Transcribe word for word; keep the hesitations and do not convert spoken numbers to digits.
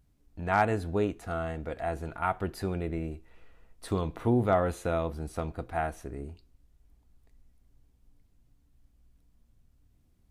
not as wait time, but as an opportunity to improve ourselves in some capacity.